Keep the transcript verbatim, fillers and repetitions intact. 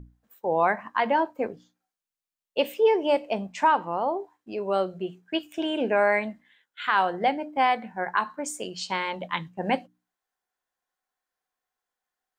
for adultery. If you get in trouble, you will be quickly learn how limited her appreciation and commitment.